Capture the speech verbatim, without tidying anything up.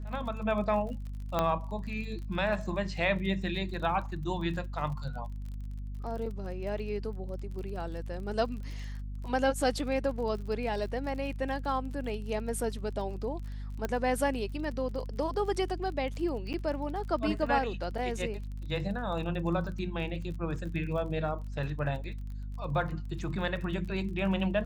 है ना? मतलब मैं बताऊँ अ, आपको कि मैं सुबह छह बजे से लेके रात के दो बजे तक काम कर रहा हूँ। अरे भाई यार, ये तो बहुत ही बुरी हालत है। मतलब मतलब सच में तो बहुत बुरी हालत है। मैंने इतना काम तो नहीं किया, मैं सच बताऊं तो। मतलब ऐसा नहीं है कि मैं दो दो दो दो बजे तक मैं बैठी होंगी, पर वो ना और कभी इतना कभार नहीं, होता था ज ऐसे। जैसे जैसे ना इन्होंने बोला था तीन महीने के प्रोबेशन पीरियड के बाद मेरा आप सैलरी बढ़ाएँगे। अ, बट चूँकि मैंने प्रोजेक्ट एक डेढ़ महीने में डन